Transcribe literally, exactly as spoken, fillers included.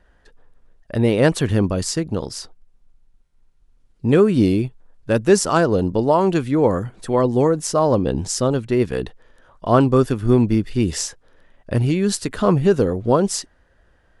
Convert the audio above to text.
And they answered him by signals. Know ye that this island belonged of yore to our lord Solomon, son of David, on both of whom be peace, and he used to come hither once